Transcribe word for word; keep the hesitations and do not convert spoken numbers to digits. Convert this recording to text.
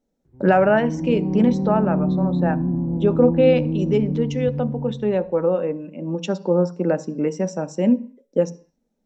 La verdad es que tienes toda la razón, o sea, yo creo que, y de, de hecho yo tampoco estoy de acuerdo en, en muchas cosas que las iglesias hacen, ya